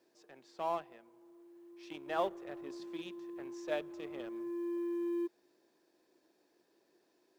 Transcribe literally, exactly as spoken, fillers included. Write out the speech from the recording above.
and saw him, she knelt at his feet and said to him,